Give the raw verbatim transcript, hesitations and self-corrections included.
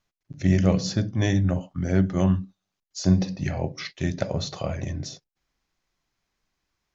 Weder Sydney noch Melbourne sind die Hauptstädte Australiens.